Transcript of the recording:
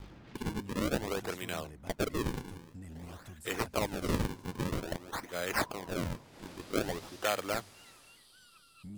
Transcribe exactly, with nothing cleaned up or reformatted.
hemos determinado. Es esta onda, la música es, podemos disfrutarla.